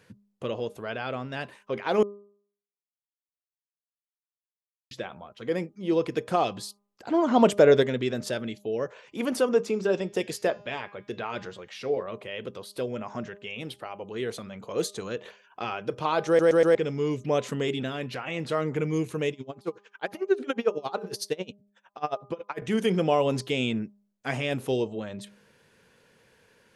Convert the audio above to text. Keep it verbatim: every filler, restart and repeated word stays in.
put a whole thread out on that. Like, I don't that much. Like, I think you look at the Cubs, I don't know how much better they're going to be than seventy-four. Even some of the teams that I think take a step back, like the Dodgers, like, sure, okay, but they'll still win one hundred games probably or something close to it. Uh, the Padres aren't going to move much from eighty-nine. Giants aren't going to move from eighty-one. So I think there's going to be a lot of the same. Uh, but I do think the Marlins gain a handful of wins.